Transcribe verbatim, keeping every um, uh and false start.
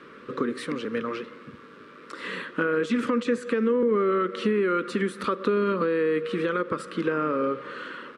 collection, j'ai mélangé. Euh, Gilles Francescano, euh, qui est euh, illustrateur et qui vient là parce qu'il a... Euh,